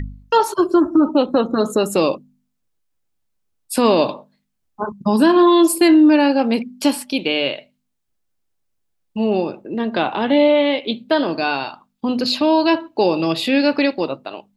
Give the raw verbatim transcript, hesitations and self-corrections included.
そうそうそうそうそうそうそうそう。そう。あ、野沢温泉村がめっちゃ好きで、もうなんかあれ行ったのが、ほんと小学校の修学旅行だったの。